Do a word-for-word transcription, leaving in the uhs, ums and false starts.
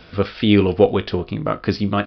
a feel of what we're talking about, because you might